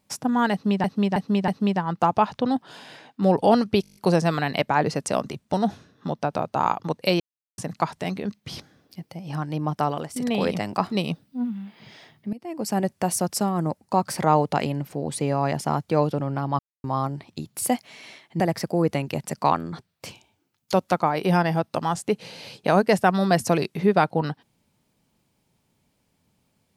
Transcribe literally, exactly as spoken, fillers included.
että mitä, mitä, mitä, mitä on tapahtunut. Mulla on pikkusen semmoinen epäilys, että se on tippunut, mutta, tota, mutta ei sen kaksikymmentä. Että ihan niin matalalle sitten niin, kuitenkaan. Niin. Mm-hmm. No miten kun sä nyt tässä oot saanut kaksi rautainfuusioa ja sä oot joutunut nämä maksamaan itse, niin se kuitenkin, että se kannatti? Totta kai, ihan ehdottomasti. Ja oikeastaan mun mielestä se oli hyvä, kun